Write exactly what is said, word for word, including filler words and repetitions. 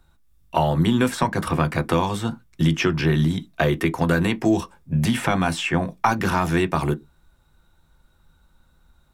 En mille neuf cent quatre-vingt-quatorze, Licio Gelli a été condamné pour diffamation aggravée par le